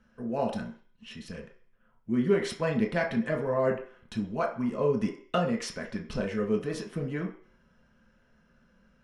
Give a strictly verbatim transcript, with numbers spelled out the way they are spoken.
"Walton," she said, "will you explain to Captain Everard to what we owe the unexpected pleasure of a visit from you?"